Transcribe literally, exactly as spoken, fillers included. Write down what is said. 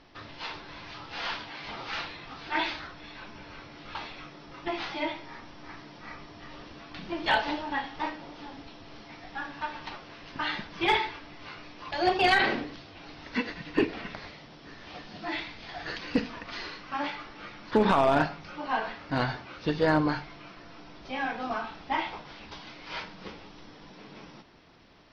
来，来起来，用脚跟上来，来，啊好，好，起来，有问题了，来，好了，不跑了，不跑了，啊，就这样吧，剪耳朵毛，来。